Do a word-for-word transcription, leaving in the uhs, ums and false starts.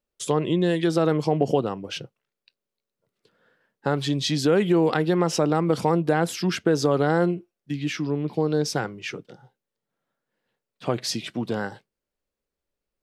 داستان اینه یه ذره میخوام با خودم باشه. همچین چیزایی و اگه مثلا بخوان دست روش بذارن دیگه شروع میکنه سمی شدن، تاکسیک بودن،